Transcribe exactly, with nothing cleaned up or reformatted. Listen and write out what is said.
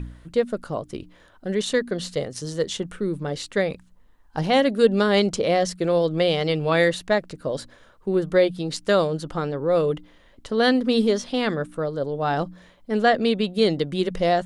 difficulty under circumstances that should prove my strength. I had a good mind to ask an old man in wire spectacles, who was breaking stones upon the road, to lend me his hammer for a little while and let me begin to beat a path